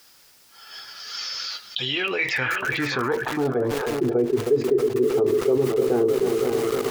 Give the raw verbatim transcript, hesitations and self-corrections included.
A year later, producer Rick Rubin invited Biscuit to become the drummer for Dan.